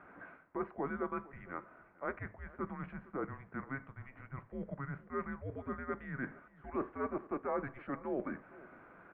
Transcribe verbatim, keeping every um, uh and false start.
Pasquale Lamattina. Anche qui è stato necessario l'intervento dei vigili del fuoco per estrarre l'uomo dalle lamiere sulla strada statale diciannove.